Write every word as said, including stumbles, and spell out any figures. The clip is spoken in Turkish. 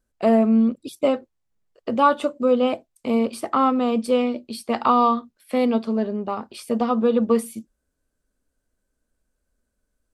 Ee, işte daha çok böyle e, işte A, M, C, işte A, F notalarında işte daha böyle basit